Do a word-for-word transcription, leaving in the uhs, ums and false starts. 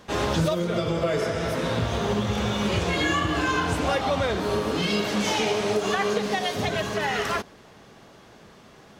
Щасливий на Донбасі. Слайд комент.